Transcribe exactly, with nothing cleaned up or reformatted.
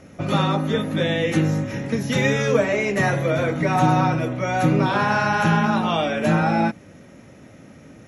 Off your face, cause you ain't ever gonna burn my